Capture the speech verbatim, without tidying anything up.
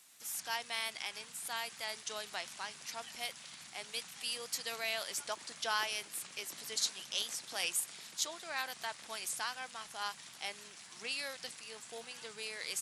the Skyman, and inside then joined by Flying Trumpet. And midfield to the rail is Doctor Giants is positioning eighth place. Shoulder out at that point is Sagar Matha, and rear of the field, forming the rear is